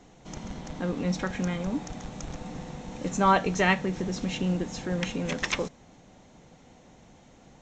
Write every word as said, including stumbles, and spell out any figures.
an instruction manual. It's not exactly for this machine, but it's for a machine that's close.